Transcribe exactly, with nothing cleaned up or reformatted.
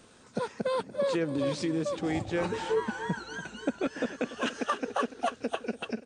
Jim, did you see this tweet, Jim?